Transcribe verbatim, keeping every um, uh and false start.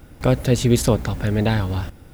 ก็ใช้ชีวิตโสดต่อไปไม่ได้หรอวะ